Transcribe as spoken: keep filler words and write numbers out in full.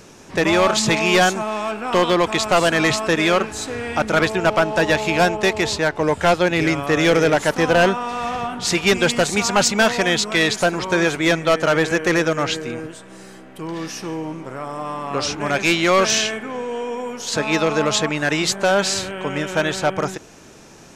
Interior seguían todo lo que estaba en el exterior a través de una pantalla gigante que se ha colocado en el interior de la catedral, siguiendo estas mismas imágenes que están ustedes viendo a través de Teledonosti. Los monaguillos, seguidos de los seminaristas, comienzan esa procesión.